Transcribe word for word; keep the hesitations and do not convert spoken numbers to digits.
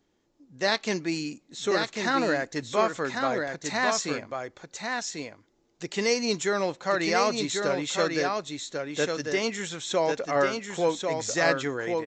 that can be sort that of counteracted, sort buffered, of counteracted by, potassium. buffered by potassium. The Canadian Journal of Cardiology study showed that, study showed that, that the dangers of salt are, dangers quote, of salt exaggerated. Are, quote,